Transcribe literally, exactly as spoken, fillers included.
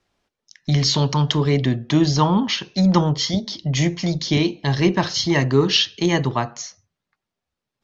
Ils sont entourés de deux anches identiques dupliquées réparties à gauche et à droite.